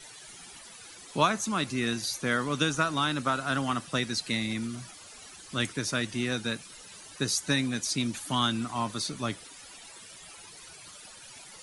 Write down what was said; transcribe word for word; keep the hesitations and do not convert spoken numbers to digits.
Well, I had some ideas there. Well, there's that line about I don't want to play this game. Like this idea that this thing that seemed fun, all of a sudden, like